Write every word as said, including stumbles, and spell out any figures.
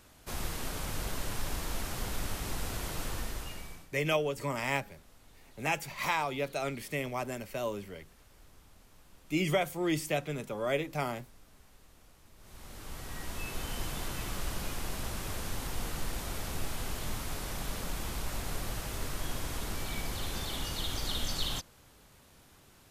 They know what's going to happen. And that's how you have to understand why the N F L is rigged. These referees step in at the right time.